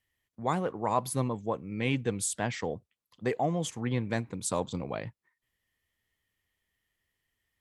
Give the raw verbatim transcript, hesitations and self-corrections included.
While it robs them of what made them special, they almost reinvent themselves in a way.